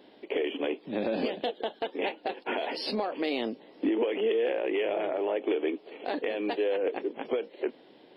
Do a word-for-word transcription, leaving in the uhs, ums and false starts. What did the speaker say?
occasionally. Smart man. Well, yeah, yeah, I like living. And uh, but